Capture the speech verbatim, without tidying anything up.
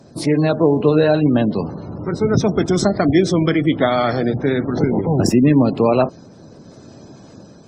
Cierne a productos de alimentos. Personas sospechosas también son verificadas en este procedimiento. Así mismo, todas las